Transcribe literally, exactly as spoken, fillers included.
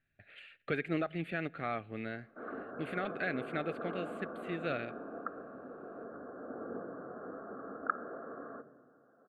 Coisa que não dá pra enfiar no carro, né? No final, é, no final das contas você precisa.